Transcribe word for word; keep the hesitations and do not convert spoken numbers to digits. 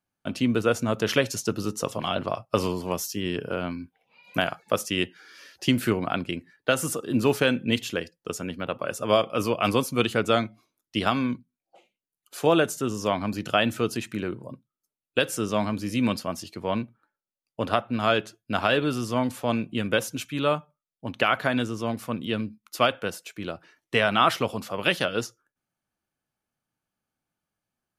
ein Team besessen hat, der schlechteste Besitzer von allen war. Also so was die, ähm, naja, was die Teamführung anging. Das ist insofern nicht schlecht, dass er nicht mehr dabei ist. Aber also ansonsten würde ich halt sagen, die haben vorletzte Saison haben sie dreiundvierzig Spiele gewonnen. Letzte Saison haben sie siebenundzwanzig gewonnen und hatten halt eine halbe Saison von ihrem besten Spieler und gar keine Saison von ihrem zweitbesten Spieler, der ein Arschloch und Verbrecher ist.